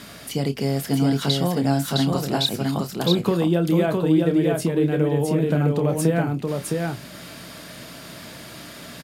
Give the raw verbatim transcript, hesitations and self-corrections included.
ziarik ez genuen jaso, beraz, horrengoz lasai dijo. Oiko deialdia, covid hemeretziaren aro honetan antolatzea.